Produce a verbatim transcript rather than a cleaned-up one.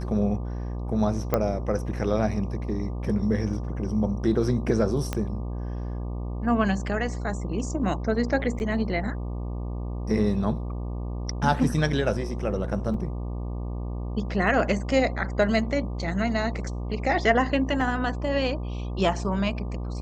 ¿Cómo, cómo haces para, para explicarle a la gente que, que no envejeces porque eres un vampiro sin que se asusten? No, bueno, es que ahora es facilísimo. ¿Tú has visto a Cristina Aguilera? Eh, no. Ah, Cristina Aguilera, sí, sí, claro, la cantante. Y claro, es que actualmente ya no hay nada que explicar, ya la gente nada más te ve y asume que te pusiste